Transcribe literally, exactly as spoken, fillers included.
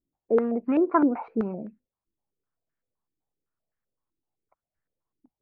الاتنين كانوا وحشين.